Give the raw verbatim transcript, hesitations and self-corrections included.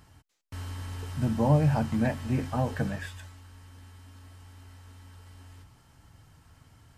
The boy had met the alchemist.